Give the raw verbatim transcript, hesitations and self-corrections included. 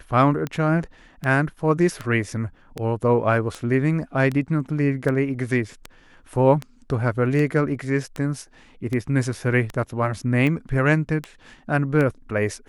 found a child, and for this reason, although I was living, I did not legally exist. For to have a legal existence, it is necessary that one's name, parentage, and birthplace